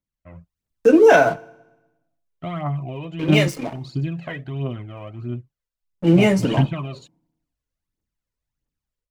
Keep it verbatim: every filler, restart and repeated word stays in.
啊，真的？当然啊，我都觉你念得什么？我时间太多了，你知道吗？就是你我念什么？学校的